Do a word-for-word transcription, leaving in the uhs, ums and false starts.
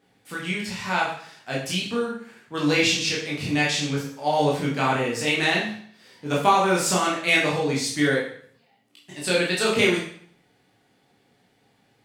For you to have a deeper relationship and connection with all of who God is. Amen? The Father, the Son, and the Holy Spirit. And so if it's okay with